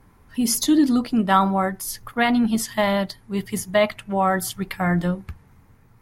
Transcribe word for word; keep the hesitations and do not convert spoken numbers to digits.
He stood looking downwards, craning his head, with his back towards Ricardo.